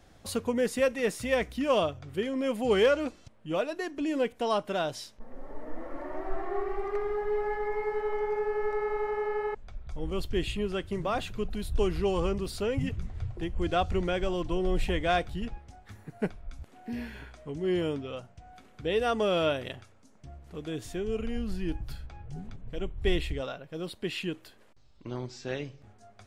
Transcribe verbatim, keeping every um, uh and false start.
Nossa, eu comecei a descer aqui, ó. Veio um nevoeiro. E olha a neblina que tá lá atrás. Vamos ver os peixinhos aqui embaixo. Enquanto eu estou jorrando sangue. Tem que cuidar para o Megalodon não chegar aqui. Vamos indo, ó. Bem na manha. Tô descendo o riozito. Quero peixe, galera. Cadê os peixitos? Não sei.